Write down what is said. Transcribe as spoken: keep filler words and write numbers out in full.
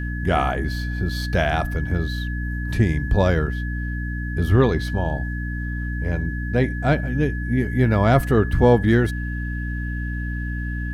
guys, his staff and his team players is really small. And they, I, they, you, you know, after twelve years,